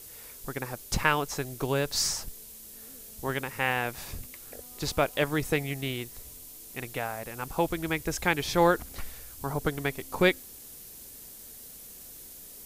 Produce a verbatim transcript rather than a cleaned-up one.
We're going to have talents and glyphs. We're going to have just about everything you need in a guide. And I'm hoping to make this kind of short. We're hoping to make it quick.